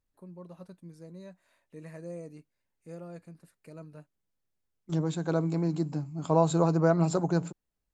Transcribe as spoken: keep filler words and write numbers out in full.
يكون برضه حاطط ميزانية للهدايا دي. ايه رأيك انت في الكلام ده؟ يا باشا كلام جميل جدا، خلاص الواحد يبقى يعمل حسابه كده.